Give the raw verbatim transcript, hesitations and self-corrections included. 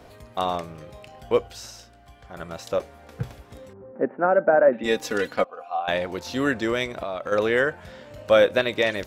Um, whoops, kind of messed up. It's not a bad idea to recover high, which you were doing uh, earlier, but then again, if